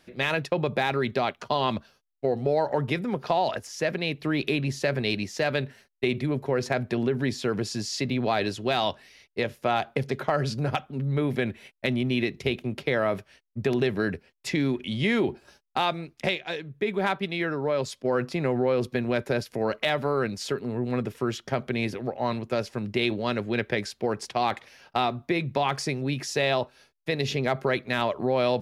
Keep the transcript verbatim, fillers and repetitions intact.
manitoba battery dot com for more, or give them a call at seven eight three, eight seven eight seven. They do, of course, have delivery services citywide as well. If uh, if the car is not moving and you need it taken care of, delivered to you. Um, hey, a big happy new year to Royal Sports. You know, Royal's been with us forever, and certainly we're one of the first companies that were on with us from day one of Winnipeg Sports Talk. Uh, big Boxing Week sale finishing up right now at Royal.